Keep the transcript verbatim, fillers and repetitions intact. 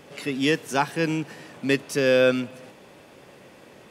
kreiert Sachen mit ähm,